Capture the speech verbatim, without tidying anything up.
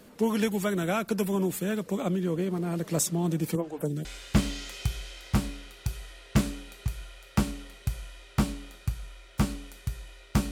pour les gouvernements, que devrons-nous faire pour améliorer maintenant le classement des différents gouvernements?